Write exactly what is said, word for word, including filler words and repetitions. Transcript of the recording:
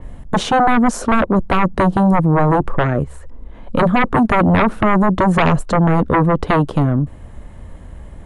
but she never slept without thinking of Willie Price, and hoping that no further disaster might overtake him.